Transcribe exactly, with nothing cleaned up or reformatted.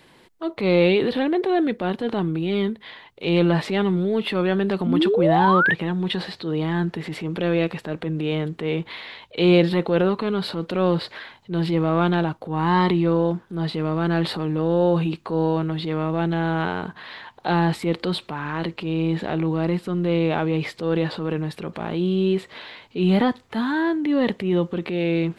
Ok, realmente de mi parte también eh, lo hacían mucho, obviamente con mucho cuidado, porque eran muchos estudiantes y siempre había que estar pendiente. Eh, recuerdo que nosotros nos llevaban al acuario, nos llevaban al zoológico, nos llevaban a, a ciertos parques, a lugares donde había historias sobre nuestro país y era tan divertido porque